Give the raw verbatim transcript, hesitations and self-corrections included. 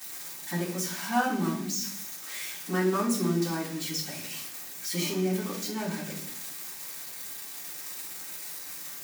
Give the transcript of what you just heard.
And it was her mum's. My mum's mum died when she was a baby, so she never got to know her baby.